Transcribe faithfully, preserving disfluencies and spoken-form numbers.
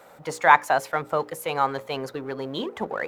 distracts us from focusing on the things we really need to worry